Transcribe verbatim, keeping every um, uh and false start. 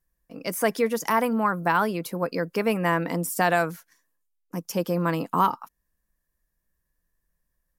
It's like you're just adding more value to what you're giving them instead of like taking money off.